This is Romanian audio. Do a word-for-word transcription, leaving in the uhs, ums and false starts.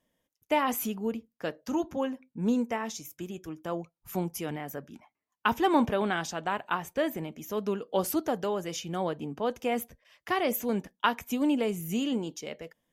te asiguri că trupul, mintea și spiritul tău funcționează bine. Aflăm împreună așadar astăzi, în episodul o sută douăzeci și nouă din podcast, care sunt acțiunile zilnice pe